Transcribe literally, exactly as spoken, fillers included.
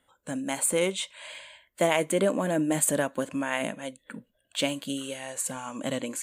the message that I didn't want to mess it up with my, my janky ass um, editing